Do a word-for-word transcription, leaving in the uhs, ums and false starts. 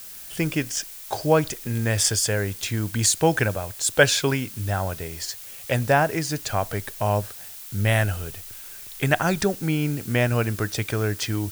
think it's quite necessary to be spoken about, especially nowadays. And that is the topic of manhood. And I don't mean manhood in particular to